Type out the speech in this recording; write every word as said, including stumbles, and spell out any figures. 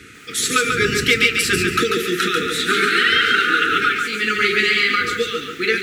Slogans, gimmicks and colourful clothes. We don't